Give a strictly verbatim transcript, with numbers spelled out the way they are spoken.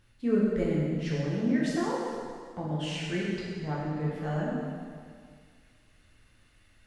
"You have been enjoying yourself?" almost shrieked Robin Goodfellow.